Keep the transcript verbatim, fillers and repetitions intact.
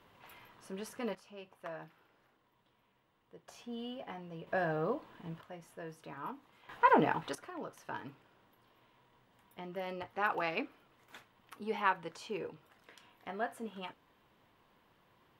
So I'm just going to take the, the T and the O and place those down. I don't know, just kind of looks fun. And then that way you have the two. And let's enhance.